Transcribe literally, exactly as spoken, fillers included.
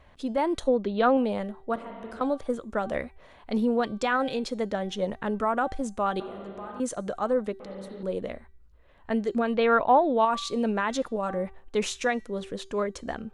He then told the young man what had become of his brother, and he went down into the dungeon and brought up his body and the bodies of the other victims who lay there. And th- when they were all washed in the magic water, their strength was restored to them.